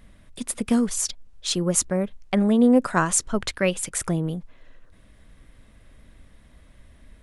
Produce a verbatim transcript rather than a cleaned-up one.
"It's the ghost," she whispered, and leaning across, poked Grace, exclaiming,